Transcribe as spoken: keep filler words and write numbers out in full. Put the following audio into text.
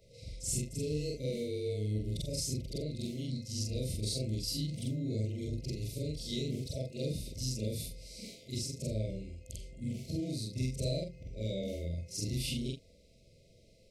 C'était euh, le trois septembre deux mille dix-neuf, me semble-t-il, d'où un numéro de téléphone qui est le trente-neuf dix-neuf. Et c'est un, une cause d'État, euh, c'est défini